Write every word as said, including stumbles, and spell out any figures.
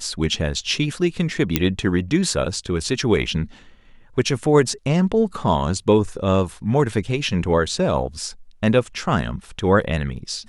facts which has chiefly contributed to reduce us to a situation which affords ample cause both of mortification to ourselves and of triumph to our enemies.